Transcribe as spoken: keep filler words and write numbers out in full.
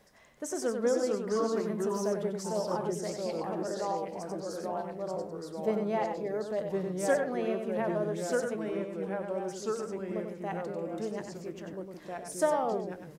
This is a really comprehensive subject, so obviously I can't cover it all in this one little vignette here, but vignette, certainly if you have other specific, if you have other specific look at that, doing that in the future. So,